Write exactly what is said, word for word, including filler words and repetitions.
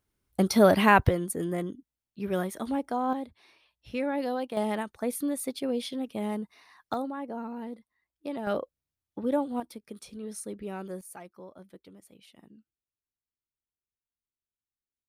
until it happens, and then you realize, "Oh my god, here I go again, I'm placed in this situation again. Oh my god." You know, we don't want to continuously be on this cycle of victimization.